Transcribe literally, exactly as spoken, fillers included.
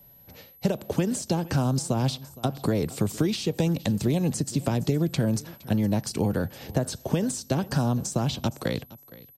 Hit up quince.com slash upgrade for free shipping and three sixty-five day returns on your next order. That's quince.com slash upgrade.